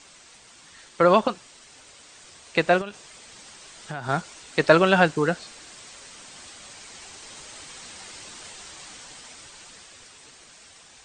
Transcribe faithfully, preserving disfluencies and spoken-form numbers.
Pero vos, con- ¿qué tal con, ajá, ¿qué tal con las alturas?